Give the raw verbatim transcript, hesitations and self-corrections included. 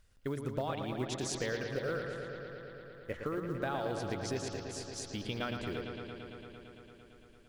It was the body which despaired of the earth. It heard the bowels of existence speaking unto it.